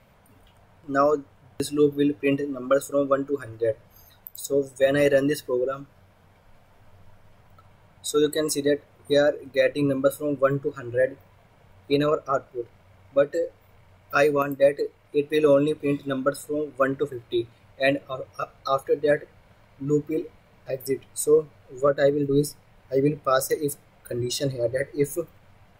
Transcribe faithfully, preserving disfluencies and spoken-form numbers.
Now this loop will print numbers from one to one hundred. So when I run this program, so you can see that we are getting numbers from one to one hundred in our output, but I want that it will only print numbers from one to fifty, and after that loop will exit. So what I will do is I will pass a if condition here, that if